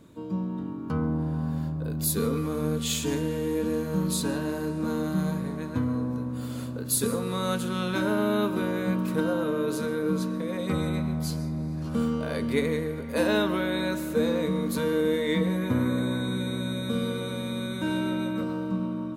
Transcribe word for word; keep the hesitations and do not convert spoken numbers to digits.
Too much shit inside my head, too much love, it causes hate. I gave everything to you.